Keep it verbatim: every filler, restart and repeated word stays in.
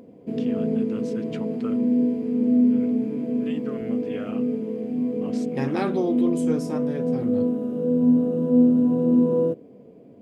Ki ya nedense çok da neydi onun adı ya? Aslında. Yani nerede olduğunu söylesen de yeterli.